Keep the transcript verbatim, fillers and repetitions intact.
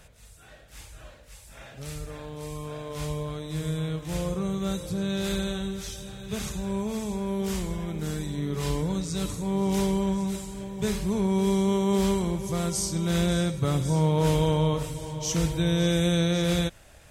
برای غربتش بخون ای روز خون، بگو فصل بهار شده.